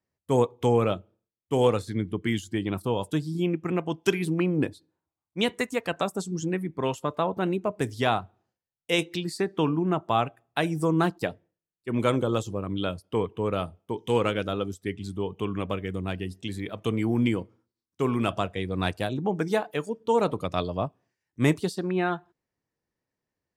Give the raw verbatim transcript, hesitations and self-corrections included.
τώρα, τώρα συνειδητοποιήσεις ότι έγινε αυτό. Αυτό έχει γίνει πριν από τρεις μήνες. Μια τέτοια κατάσταση μου συνέβη πρόσφατα όταν είπα, παιδιά, έκλεισε το Luna Park αηδονάκια. Και μου κάνουν καλά σοβαρά, μιλάς. Τώρα, τώρα κατάλαβες ότι έκλεισε το, το Luna Park αηδονάκια. Έχει κλείσει από τον Ιούνιο το Luna Park αηδονάκια. Λοιπόν, παιδιά, εγώ τώρα το κατάλαβα. Με έπιασε μια